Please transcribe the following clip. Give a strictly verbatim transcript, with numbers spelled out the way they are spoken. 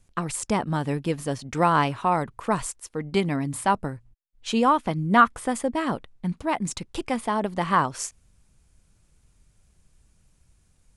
Our stepmother gives us dry, hard crusts for dinner and supper. She often knocks us about and threatens to kick us out of the house.